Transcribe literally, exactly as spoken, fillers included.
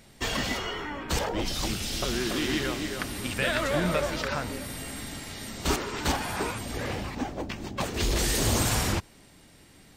Ich werde tun, was ich kann.